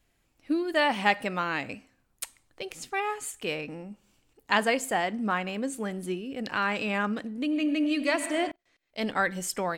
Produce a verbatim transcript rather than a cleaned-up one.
Who the heck am I? Thanks for asking. As I said, my name is Lindsay, and I am, ding ding ding, you guessed it, an art historian.